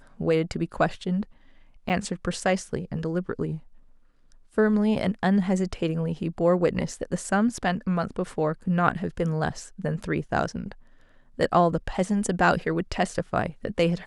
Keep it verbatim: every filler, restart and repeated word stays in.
waited to be questioned, answered precisely and deliberately. Firmly and unhesitatingly he bore witness that the sum spent a month before could not have been less than three thousand, that all the peasants about here would testify that they had